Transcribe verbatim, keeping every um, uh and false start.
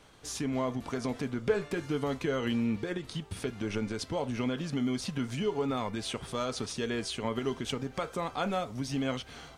C'est moi vous présenter de belles têtes de vainqueurs, une belle équipe faite de jeunes espoirs du journalisme mais aussi de vieux renards des surfaces, aussi à l'aise sur un vélo que sur des patins. Anna vous immerge